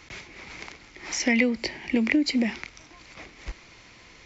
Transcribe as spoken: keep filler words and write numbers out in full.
салют люблю тебя